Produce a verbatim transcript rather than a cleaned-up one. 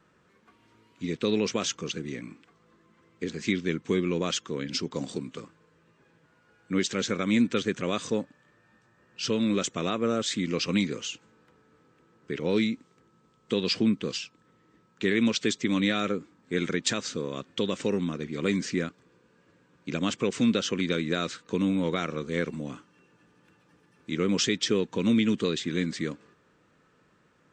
y de todos los vascos de bien, es decir, del pueblo vasco en su conjunto. Nuestras herramientas de trabajo son las palabras y los sonidos, pero hoy, todos juntos, queremos testimoniar el rechazo a toda forma de violencia y la más profunda solidaridad con un hogar de Ermua. Y lo hemos hecho con un minuto de silencio